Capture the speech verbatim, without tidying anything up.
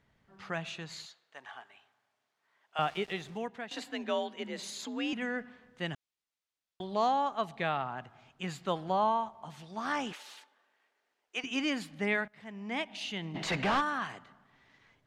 precious than honey. Uh, it is more precious than gold. It is sweeter than honey. The law of God is the law of life. It, it is their connection to God.